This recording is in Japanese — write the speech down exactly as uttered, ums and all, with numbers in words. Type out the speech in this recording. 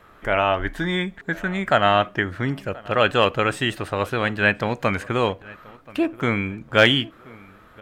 から別に別にいいかなっていう雰囲気だったら、じゃあ新しい人探せばいいんじゃないと思ったんですけど、ケイ君がいい